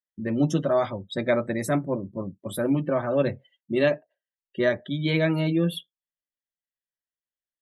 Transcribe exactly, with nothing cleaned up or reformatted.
de mucho trabajo, se caracterizan por, por, por ser muy trabajadores. Mira que aquí llegan ellos